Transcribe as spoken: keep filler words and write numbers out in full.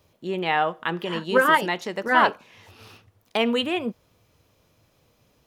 You know, I'm going to use right, as much of the clock. Right. And we didn't